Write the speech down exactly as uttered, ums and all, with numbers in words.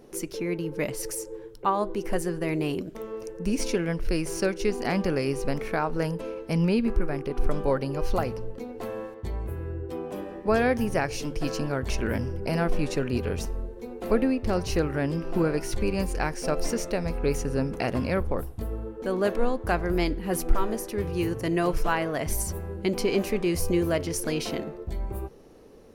security risks, all because of their name. These children face searches and delays when traveling and may be prevented from boarding a flight. What are these actions teaching our children and our future leaders? What do we tell children who have experienced acts of systemic racism at an airport? The Liberal government has promised to review the no-fly list and to introduce new legislation.